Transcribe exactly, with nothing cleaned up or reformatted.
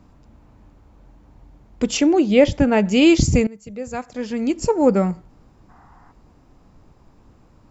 почему ешь ты надеешься и на тебе завтра жениться буду